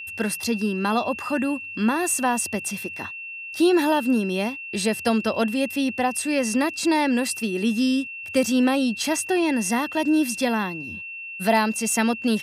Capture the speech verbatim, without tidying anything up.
v prostředí maloobchodu má svá specifika. Tím hlavním je, že v tomto odvětví pracuje značné množství lidí, kteří mají často jen základní vzdělání. V rámci samotných